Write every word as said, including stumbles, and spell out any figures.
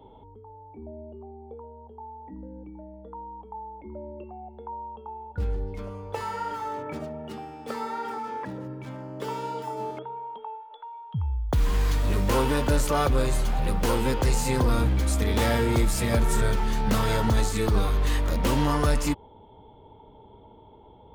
Любовь — это слабость, любовь — это сила. Стреляю ей в сердце, но я мазила. Подумала тебе.